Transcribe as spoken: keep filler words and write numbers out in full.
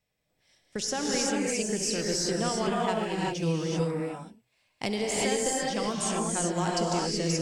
For some reason, the Secret Service did not want to have any jewelry on, and it is said that Johnson had a lot to do with this.